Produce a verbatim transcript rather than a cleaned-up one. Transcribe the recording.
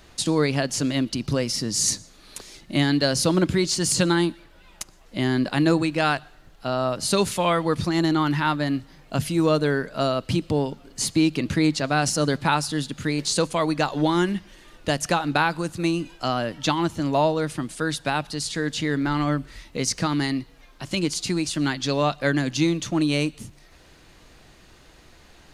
story had some empty places. And uh, so I'm going to preach this tonight. And I know we got, uh, so far we're planning on having a few other uh, people speak and preach. I've asked other pastors to preach. So far we got one that's gotten back with me. Uh, Jonathan Lawler from First Baptist Church here in Mount Orb is coming. I think it's two weeks from tonight, July, or no, June twenty-eighth.